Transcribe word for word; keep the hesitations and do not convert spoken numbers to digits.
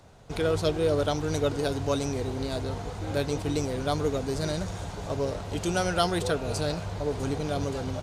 केटाहरू सबले अब राम्रो नै गर्दैछ आज बलिङहरू पनि आज ब्याटिङ फिल्डिङहरू राम्रो गर्दैछन् हैन अब यो टुर्नामेन्ट राम्रो स्टार्ट भएछ हैन अब भोलि पनि राम्रो गर्ने